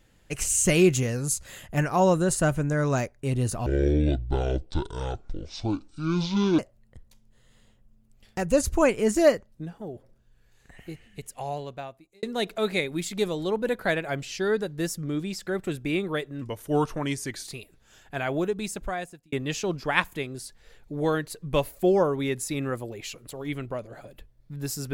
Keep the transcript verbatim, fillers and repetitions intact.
sages and all of this stuff, and they're like, it is all about the apple. So is it? At this point, is it? No. It, it's all about the... And like, okay, we should give a little bit of credit. I'm sure that this movie script was being written before twenty sixteen. And I wouldn't be surprised if the initial draftings weren't before we had seen Revelations or even Brotherhood. This has been